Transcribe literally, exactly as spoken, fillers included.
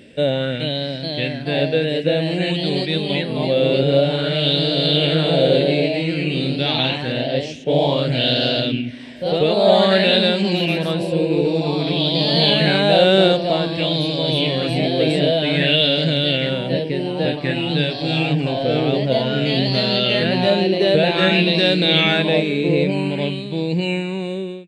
كذبت ثمود بالطغوان إذ بعث أشقاها فقال لهم رسول الله ناقة الله وسقياها فكذبوه فعقروها فدمدم عليهم ربهم